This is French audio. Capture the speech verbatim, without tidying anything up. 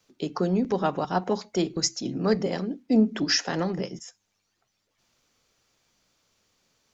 est connu pour avoir apporté au style moderne une touche finlandaise.